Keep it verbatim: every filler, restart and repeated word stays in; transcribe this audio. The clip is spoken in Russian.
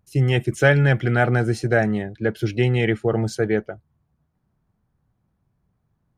Неофициальное пленарное заседание для обсуждения реформы Совета.